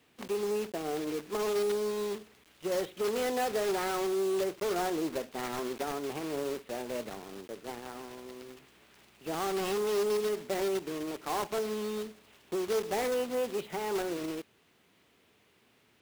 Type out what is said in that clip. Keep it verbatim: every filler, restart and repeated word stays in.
Been weeping it moan. Just give me another round before I leave the town. John Henry fell it on the ground. John Henry was buried in the coffin. He was buried with his hammer in his